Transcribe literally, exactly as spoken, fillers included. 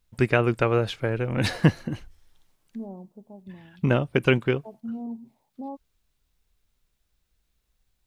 complicado do que estava à espera, mas... Não, por acaso não. Não, foi tranquilo. Não, não.